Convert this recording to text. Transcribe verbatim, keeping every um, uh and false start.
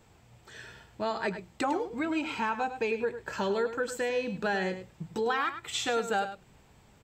Well, I don't really have a favorite color per se, but black shows up